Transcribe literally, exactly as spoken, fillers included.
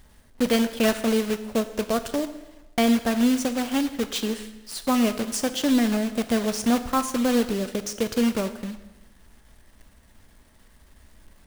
He then carefully recorked the bottle, and by means of a handkerchief swung it in such a manner that there was no possibility of its getting broken.